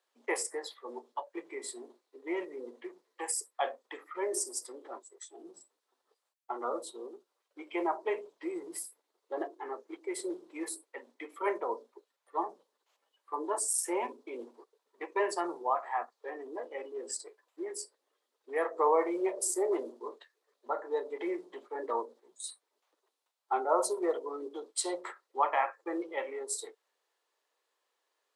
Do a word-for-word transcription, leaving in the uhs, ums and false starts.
discuss from application where we need to test a different system transitions, and also we can apply this when an application gives a different output from from the same input. Depends on what happened in the earlier state. Means we are providing a same input, but we are getting different outputs. And also we are going to check what happened in earlier state.